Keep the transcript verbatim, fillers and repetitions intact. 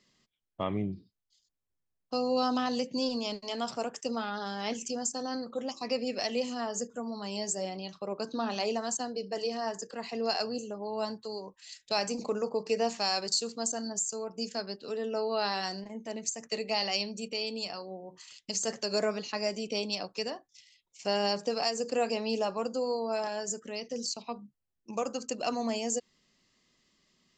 مع مين؟ هو مع الاتنين، يعني أنا خرجت مع عيلتي مثلا، كل حاجة بيبقى ليها ذكرى مميزة. يعني الخروجات مع العيلة مثلا بيبقى ليها ذكرى حلوة قوي، اللي هو انتوا انتوا قاعدين كلكم كده، فبتشوف مثلا الصور دي فبتقول اللي هو ان انت نفسك ترجع الأيام دي تاني، أو نفسك تجرب الحاجة دي تاني أو كده. فبتبقى ذكرى جميلة برضو. آه، ذكريات الصحاب برضو بتبقى مميزة.